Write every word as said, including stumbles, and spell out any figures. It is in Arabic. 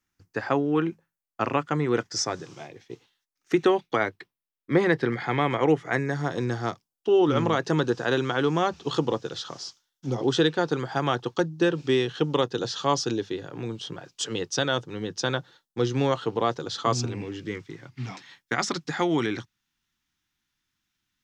التحول الرقمي والاقتصاد المعرفي. في توقعك مهنة المحاماة معروف عنها أنها طول عمرها اعتمدت على المعلومات وخبرة الأشخاص. نعم. وشركات المحاماة تقدر بخبرة الأشخاص اللي فيها، ممكن تسمع تسعمية سنة ثمانمية سنة مجموع خبرات الأشخاص مم. اللي موجودين فيها. نعم. في عصر التحول